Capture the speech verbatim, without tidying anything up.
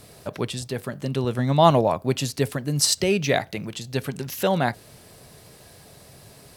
which is different than delivering a monologue, which is different than stage acting, which is different than film acting.